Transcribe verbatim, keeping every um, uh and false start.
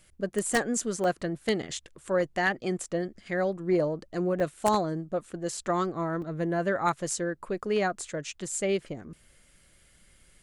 But the sentence was left unfinished, for at that instant Harold reeled and would have fallen but for the strong arm of another officer quickly outstretched to save him.